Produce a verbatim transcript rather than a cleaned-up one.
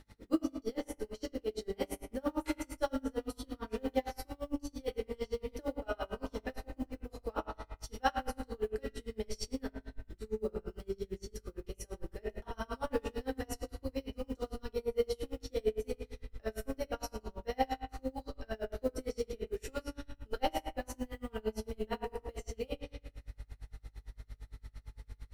Beau qui dirait c'était aussi Paquet de jeunesse. Dans cette histoire, nous allons suivre un jeune garçon qui a déménagé huit ans auparavant, qui n'a pas trop compris pourquoi, qui va résoudre le code d'une machine, d'où euh, on a dit le titre, le casseur de code. Apparemment, le jeune homme va se retrouver donc dans une organisation qui a été euh, fondée par son grand-père pour euh, protéger quelque chose. Bref, personnellement, le résumé m'a beaucoup fasciné.